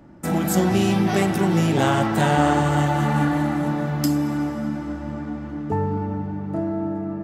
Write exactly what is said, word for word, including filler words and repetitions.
Mulțumim pentru mila ta.